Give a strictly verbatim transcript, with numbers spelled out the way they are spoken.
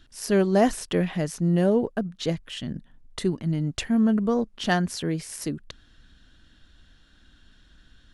Sir Leicester has no objection to an interminable chancery suit.